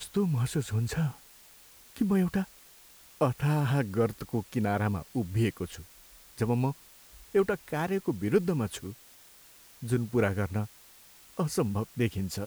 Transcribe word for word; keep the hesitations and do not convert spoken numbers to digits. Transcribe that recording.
कस्तो महसुस हुन्छ कि म एउटा अथाह गर्तको किनारामा उभिएको छु जब म एउटा कार्यको विरुद्धमा छु जुन पुरा गर्न असम्भव देखिन्छ।